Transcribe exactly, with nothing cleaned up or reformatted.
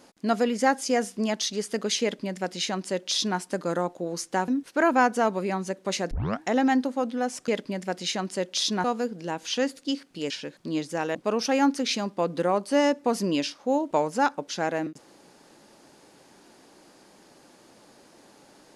Nowelizacja z dnia trzydziestego sierpnia dwa tysiące trzynastego roku ustawy wprowadza obowiązek posiadania elementów odblasku sierpnia dwa tysiące trzynastego dla wszystkich pieszych niezależnie poruszających się po drodze po zmierzchu poza obszarem.